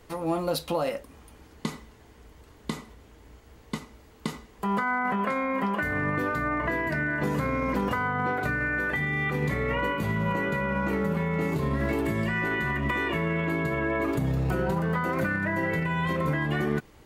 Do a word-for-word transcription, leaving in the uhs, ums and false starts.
For one, let's play it.